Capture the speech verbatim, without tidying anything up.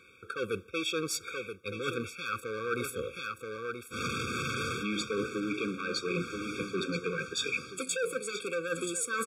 COVID patients, COVID, and more than half are already full. Half are already full. Use the, the weekend wisely, and please make the right decision. The chief executive of the South